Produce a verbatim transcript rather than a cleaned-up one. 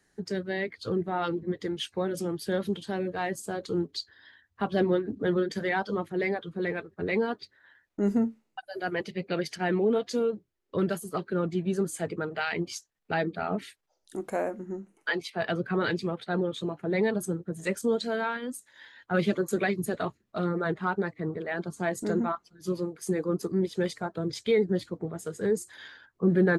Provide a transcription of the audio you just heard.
direkt und war mit dem Sport, also beim Surfen, total begeistert und habe dann mein Volontariat immer verlängert und verlängert und verlängert. Mhm. War dann da im Endeffekt, glaube ich, drei Monate. Und das ist auch genau die Visumszeit, die man da eigentlich bleiben darf. Okay. Mhm. Eigentlich, also kann man eigentlich mal auf drei Monate schon mal verlängern, dass man quasi sechs Monate da ist. Aber ich habe dann zur gleichen Zeit auch äh, meinen Partner kennengelernt. Das heißt, dann mhm. war sowieso so ein bisschen der Grund, so, ich möchte gerade noch nicht gehen, ich möchte gucken, was das ist. Und bin dann